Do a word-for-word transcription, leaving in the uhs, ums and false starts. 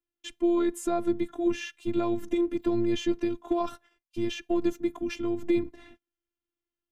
יש פה היצע וביקוש, כי לעובדים פתאום יש יותר כוח, כי יש עודף ביקוש לעובדים.